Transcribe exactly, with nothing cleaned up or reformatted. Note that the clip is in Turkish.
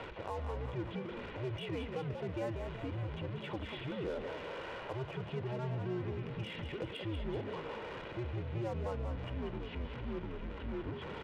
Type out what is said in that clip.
Almanca Türkçe geçiyor. İstanbul'a geldiğinde kendi çalışıyor ya. Ama Türkiye'de herhangi böyle bir iş açığı yok. Ve bir yandan gidiyoruz, gidiyoruz, gidiyoruz.